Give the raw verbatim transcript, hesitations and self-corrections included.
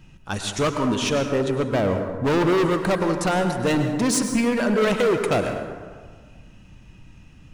I struck on the sharp edge of a barrel, rolled over a couple of times, then disappeared under a hair cutter.